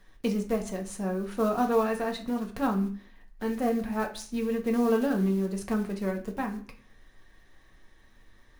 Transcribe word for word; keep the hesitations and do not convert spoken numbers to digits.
It is better so, for otherwise I should not have come, and then perhaps you would have been all alone in your discomfiture at the bank.